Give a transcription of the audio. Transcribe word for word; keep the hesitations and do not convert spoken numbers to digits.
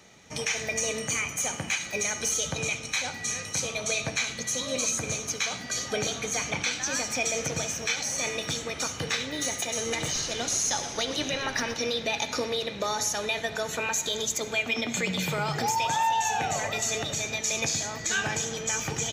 Giving my name tied up, and I'll be sitting at the top, chilling with a cup of tea and listening to rock. When niggas act like bitches, I tell them to wear some gloss, and if you ain't fucking with me, I tell them that shit off. So when you're in my company, better call me the boss. I'll never go from my skinnies to wearing a pretty frock. I'm steady chasing the brothers and leaving them in a shock. I'm running your mouth again.